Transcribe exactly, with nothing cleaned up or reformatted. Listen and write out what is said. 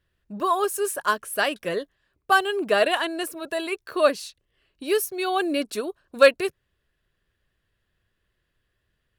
بہٕ اوسُس اکھ سایکل پنُن گرٕ اننس متعلق خوش یُس میون نیٚچُو ؤٹِتھ